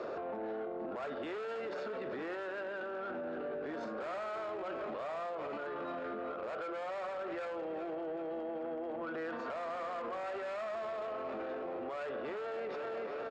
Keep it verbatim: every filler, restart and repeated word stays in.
Моей судьбе ты стала главной, родная улица моя, моей